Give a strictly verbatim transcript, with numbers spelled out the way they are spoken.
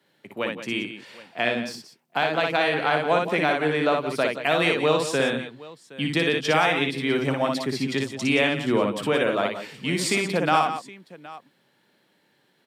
went deep. And I, like I, I, one thing I really loved was like Elliot Wilson. You did a giant interview with him once because he just D M'd you on Twitter. Like you seem to not.